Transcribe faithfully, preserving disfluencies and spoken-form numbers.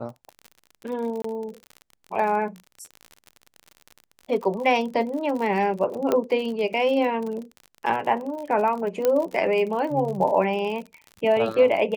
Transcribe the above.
Sao? Ừm, ờ, thì cũng đang tính nhưng mà vẫn ưu tiên về cái, ờm, ờ, đánh cầu lông rồi trước, tại vì mới mua Ừm. bộ nè, chơi đi chứ Ờ. để